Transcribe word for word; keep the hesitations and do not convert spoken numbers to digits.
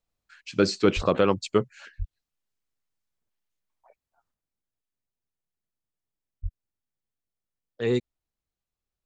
Je sais pas si toi tu te rappelles un petit peu.